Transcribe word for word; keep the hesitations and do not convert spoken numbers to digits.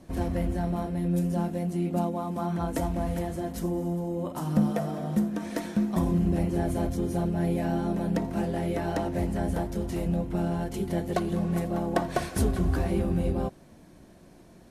Zabenza mame munza benzi bawa maha zamaya zatu ah. Om benza zatu zamaya manupalaya benza zatu tenopa tita drilo me bawa sutu kayo me bawa.